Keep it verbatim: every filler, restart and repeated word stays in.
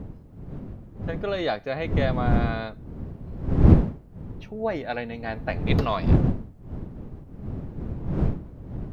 ฉันก็เลยอยากจะให้แกมาช่วยอะไรในงานแต่งนิดหน่อย